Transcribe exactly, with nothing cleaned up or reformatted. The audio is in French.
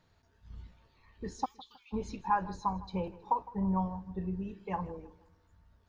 Le centre municipal de santé porte le nom de Louis Fernier.